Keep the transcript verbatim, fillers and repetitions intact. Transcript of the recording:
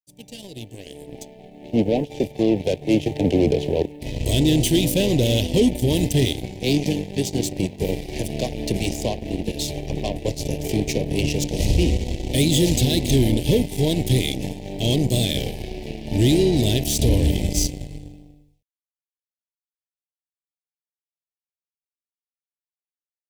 Hospitality brand. He wants to prove that Asia can do it as well. Banyan Tree founder Ho Kwon Ping. Asian business people have got to be thought leaders about what's the future of Asia is going to be. Asian tycoon Ho Kwon Ping on Bio. Real life stories.